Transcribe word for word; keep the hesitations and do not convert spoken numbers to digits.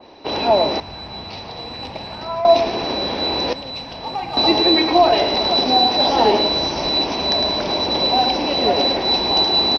Oh. This has been recorded. No,